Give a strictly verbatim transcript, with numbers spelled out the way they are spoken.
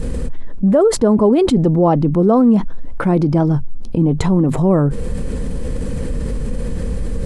"Those don't go into the Bois de Boulogne," cried Adela, in a tone of horror.